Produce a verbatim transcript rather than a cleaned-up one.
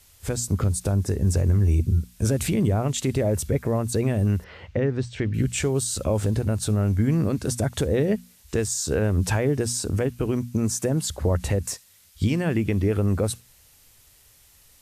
festen Konstante in seinem Leben. Seit vielen Jahren steht er als Background-Sänger in Elvis-Tribute-Shows auf internationalen Bühnen und ist aktuell des, äh, Teil des weltberühmten Stamps Quartet, jener legendären Gospel